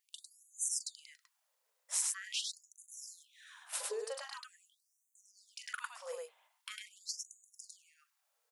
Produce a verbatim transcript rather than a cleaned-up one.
Flew to the door quickly and